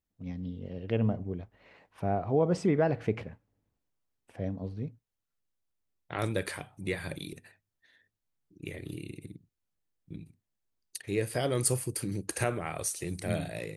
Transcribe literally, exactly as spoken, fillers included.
يعني غير مقبولة. فهو بس بيبيع لك فكرة. فاهم قصدي؟ عندك حق، دي حقيقة. يعني هي فعلا صفوة المجتمع. اصل انت مم.